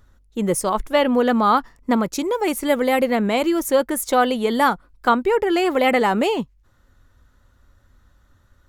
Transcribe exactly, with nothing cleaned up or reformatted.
இந்த சாஃப்ட்வேர் மூலமா நம்ம சின்ன வயசுல விளையாடின மேரியோ, சர்க்கஸ் சார்லி எல்லாம் கம்ப்யூட்டர்லயே விளையாடலாமே.